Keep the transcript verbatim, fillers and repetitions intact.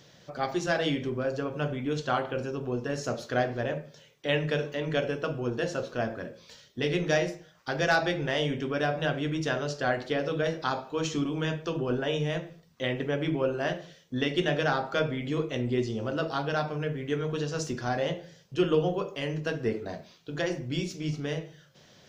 काफ़ी सारे यूट्यूबर्स जब अपना वीडियो स्टार्ट करते हैं तो बोलते हैं सब्सक्राइब करें, एंड कर एंड करते तब बोलते हैं सब्सक्राइब करें। लेकिन गाइस अगर आप एक नए यूट्यूबर है, आपने अभी अभी चैनल स्टार्ट किया है, तो गाइस आपको शुरू में तो बोलना ही है, एंड में भी बोलना है। लेकिन अगर आपका वीडियो एंगेजिंग है, मतलब अगर आप अपने वीडियो में कुछ ऐसा सिखा रहे हैं जो लोगों को एंड तक देखना है, तो गाइस बीच बीच में